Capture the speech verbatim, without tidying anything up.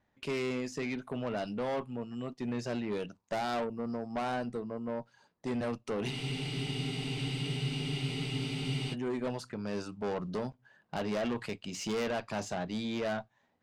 que seguir como la norma, uno no tiene esa libertad, uno no manda, uno no tiene autoridad. Yo digamos que me desbordo, haría lo que quisiera, cazaría,